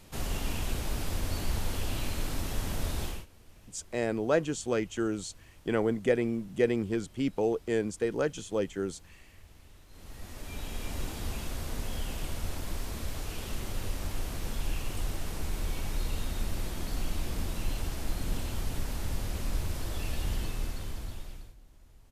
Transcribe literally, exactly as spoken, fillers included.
And legislatures, you know, in getting getting his people in state legislatures.